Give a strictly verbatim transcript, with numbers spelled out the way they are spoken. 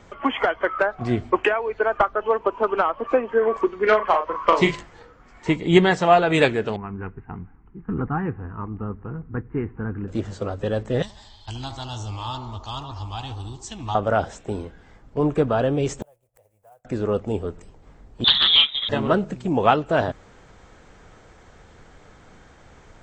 कुछ कर सकता है जी, तो क्या वो इतना ताकतवर पत्थर बना सकता है जिसे वो खुद भी ना उठा सकता? ठीक ठीक, ये मैं सवाल अभी रख देता हूँ आपके सामने। तो लताइफ है, आमतौर पर बच्चे इस तरह के लतीफ़े सुनाते रहते हैं। अल्लाह ताला ज़मान, मकान और हमारे हुदूद से मावरा हस्ती हैं, उनके बारे में इस तरह की तहदीदात की जरूरत नहीं होती। मंत की मुगालता है।